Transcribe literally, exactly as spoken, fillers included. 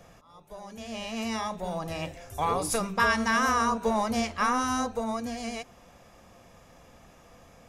Abone, abone, olsun bana abone, abone.